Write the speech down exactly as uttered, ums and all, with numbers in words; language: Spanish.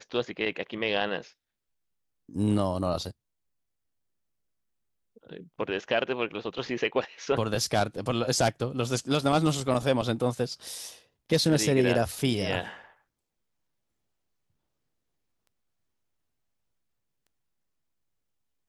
tú, así que aquí me ganas. No, no la sé. Eh, Por descarte, porque los otros sí sé cuáles son. Por descarte, por lo- exacto. Los, des- los demás no los conocemos, entonces. ¿Qué es una serigrafía? Serigrafía.